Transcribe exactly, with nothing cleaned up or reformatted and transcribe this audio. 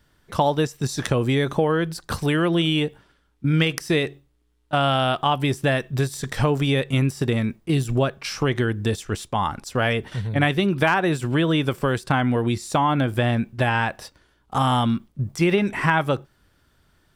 call this the Sokovia Accords clearly makes it uh, obvious that the Sokovia incident is what triggered this response, right? Mm-hmm. And I think that is really the first time where we saw an event that um, didn't have a